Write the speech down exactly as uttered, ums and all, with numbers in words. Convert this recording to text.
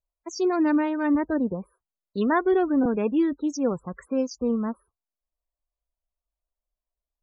私の名前はナトリです。今ブログのレビュー記事を作成しています。